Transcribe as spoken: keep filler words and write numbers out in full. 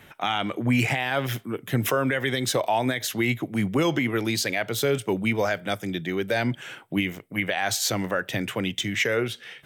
Um, we have confirmed everything. So all next week we will be releasing episodes, but we will have nothing to do with them. We've we've asked some of our ten twenty-two shows